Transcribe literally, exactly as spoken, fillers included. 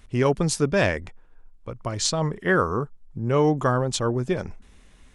He opens the bag, but by some error, no garments are within.